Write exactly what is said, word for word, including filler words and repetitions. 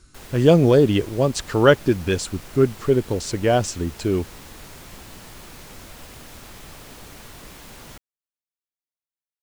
A young lady at once corrected this with good critical sagacity, too.